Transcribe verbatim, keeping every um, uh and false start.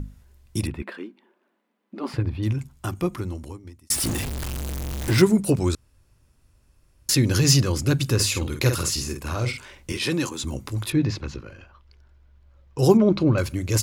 Il est écrit « Dans cette ville, un peuple nombreux m'est destiné ». Je vous propose. C'est une résidence d'habitation de quatre à six étages et généreusement ponctuée d'espaces verts. Remontons l'avenue Gaston